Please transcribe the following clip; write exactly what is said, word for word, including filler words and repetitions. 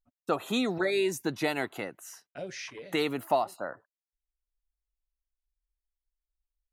So he raised the Jenner kids. Oh, shit. David Foster.